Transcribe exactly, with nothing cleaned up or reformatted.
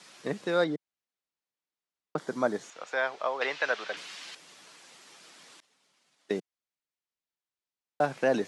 En este valle aguas termales, o sea, agua caliente natural. Sí. Aguas reales.